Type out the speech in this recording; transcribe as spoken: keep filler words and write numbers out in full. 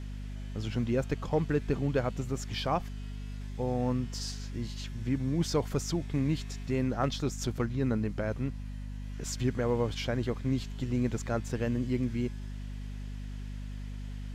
Also schon die erste komplette Runde hat es das geschafft. Und ich muss auch versuchen, nicht den Anschluss zu verlieren an den beiden. Es wird mir aber wahrscheinlich auch nicht gelingen, das ganze Rennen irgendwie